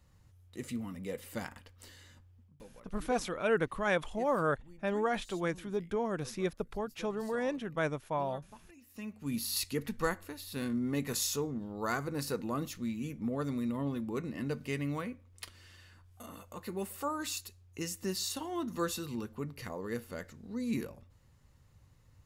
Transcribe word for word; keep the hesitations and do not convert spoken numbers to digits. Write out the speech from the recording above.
if you want to get fat. The professor uttered a cry of horror and rushed away through the door to see if the poor children were injured by the fall. Think we skipped breakfast and make us so ravenous at lunch we eat more than we normally would and end up gaining weight? Uh, OK, well, first, is this solid versus liquid calorie effect real?